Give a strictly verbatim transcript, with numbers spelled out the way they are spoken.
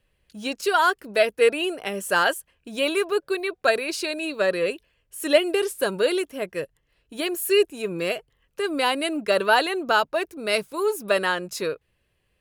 یہ چھ اکھ بہترین احساس ییٚلہ بہٕ کنہ پریشانی ورٲے سلنڈر سنبھٲلتھ ہیکہٕ، ییٚمہ سۭتۍ یہ مےٚ تہٕ میانین گر والین باپت محفوظ بنان چھ۔